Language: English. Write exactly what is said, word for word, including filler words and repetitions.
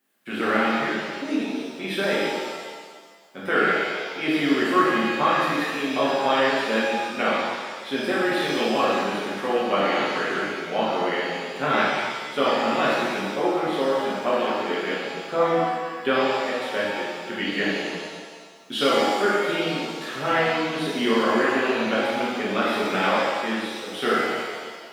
Churches around here, please be safe. And third, if you refer to Ponzi scheme of clients, then no, since every single one of them is controlled by the operator and walk away at time. So unless it's an open source and publicly available code, don't expect it to be genuine. So thirteen times your original investment in less than an hour is absurd.